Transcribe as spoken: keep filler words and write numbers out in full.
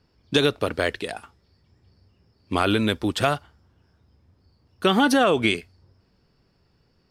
जगत पर बैठ गया। मालिन ने पूछा, कहां जाओगे?